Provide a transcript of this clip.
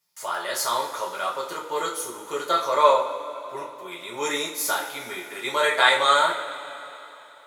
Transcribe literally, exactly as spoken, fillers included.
फाल्यांसावन खबरापत्र परत सुरू करतां खरो, पूण पयलीं वरीच सारकी मेळटली मरे टायमार?